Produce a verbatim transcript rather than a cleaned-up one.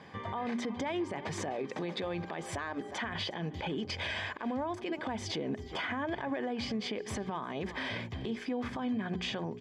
On today's episode, we're joined by Sam, Tash and Pete, and we're asking the question, can a relationship survive if you're financial